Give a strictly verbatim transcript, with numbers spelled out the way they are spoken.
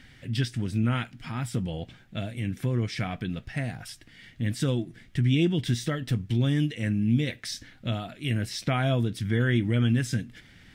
just was not possible uh, in Photoshop in the past. And so to be able to start to blend and mix uh, in a style that's very reminiscent